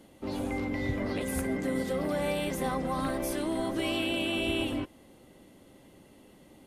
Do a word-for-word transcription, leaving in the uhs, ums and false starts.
Racing through the waves, I want to be